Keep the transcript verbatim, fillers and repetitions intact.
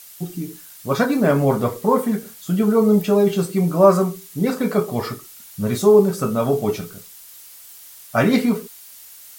лошадиная морда в профиль с удивленным человеческим глазом, несколько кошек, нарисованных с одного почерка. Арефьев